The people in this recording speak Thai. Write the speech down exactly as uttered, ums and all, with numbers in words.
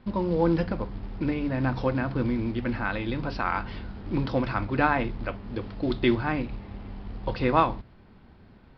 กังวลถ้าเกิดแบบในอนาคตนะเผื่อมึงมีปัญหาอะไรเรื่องภาษามึงโทรมาถามกูได้เดี๋ยวเดี๋ยวกูติวให้โอเคเปล่า